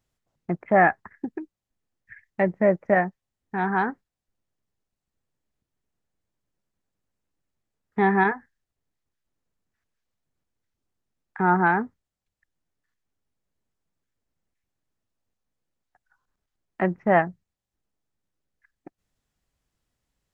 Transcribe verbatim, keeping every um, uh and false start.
अच्छा अच्छा अच्छा। हाँ हाँ हाँ हाँ हाँ हाँ। अच्छा